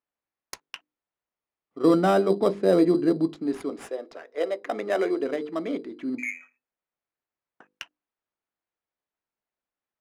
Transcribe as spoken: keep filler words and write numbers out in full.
Ronaldo kosewe yudre but Nation Center. Ene kama inyalo yude rech mamit e chuny